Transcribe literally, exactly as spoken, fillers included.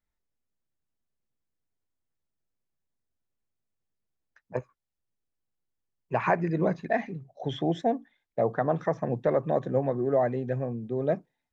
بس لحد دلوقتي الاهلي، خصوصا لو كمان خصموا الثلاث نقط اللي هم بيقولوا عليه ده هم دول،